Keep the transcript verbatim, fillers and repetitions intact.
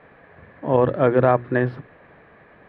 और अगर आपने